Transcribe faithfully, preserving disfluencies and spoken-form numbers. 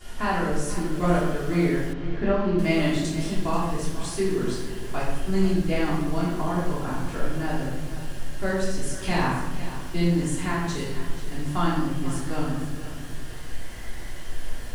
Hatteras, who brought up the rear, could only manage to keep off his pursuers by flinging down one article after another. First his calf, then his hatchet, and finally his gun.